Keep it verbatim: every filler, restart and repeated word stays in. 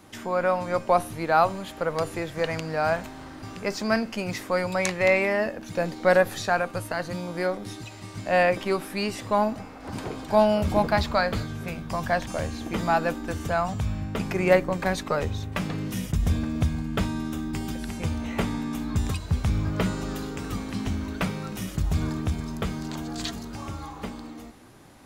Foram, eu posso virá-los para vocês verem melhor. Estes manequins foi uma ideia, portanto, para fechar a passagem de modelos uh, que eu fiz com, com, com cascóis. Sim, com cascóis. Fiz uma adaptação e criei com cascóis.